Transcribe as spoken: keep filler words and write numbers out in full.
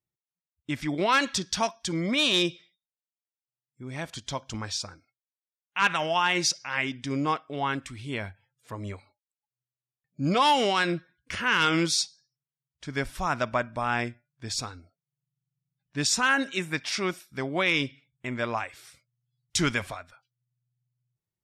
If you want to talk to me, you have to talk to my son. Otherwise, I do not want to hear from you. No one comes to the Father but by the Son. The Son is the truth, the way, and the life to the Father.